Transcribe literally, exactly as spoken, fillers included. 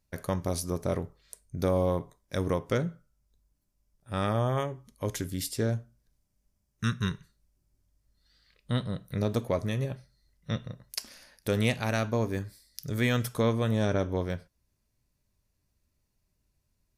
kompas dotarł do Europy, a oczywiście mm-mm. Mm-mm. no dokładnie nie. Mm-mm. To nie Arabowie. Wyjątkowo nie Arabowie.